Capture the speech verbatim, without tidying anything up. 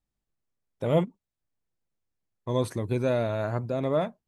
تمام. خلاص لو كده هبدأ انا بقى.